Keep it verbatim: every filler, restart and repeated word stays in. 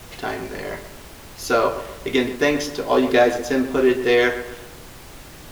time there. So again, thanks to all you guys that's inputted there.